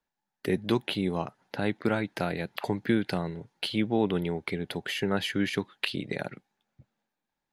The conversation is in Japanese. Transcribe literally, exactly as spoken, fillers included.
デッドキーはタイプライターやコンピュータのキーボードにおける特殊な修飾キーである。